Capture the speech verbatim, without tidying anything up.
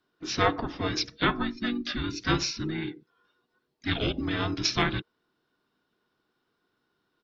sacrificed everything to his destiny, the old man decided